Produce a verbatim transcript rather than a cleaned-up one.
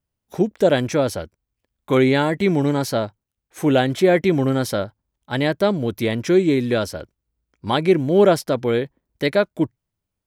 खूब तरांच्यो आसात. कळयां आर्टी म्हणून आसा, फुलांची आर्टी म्हणून आसा, आनी आतां मोतयांच्योय येयल्ल्यो आसात. मागीर मोर आसता पळय, तेका कुट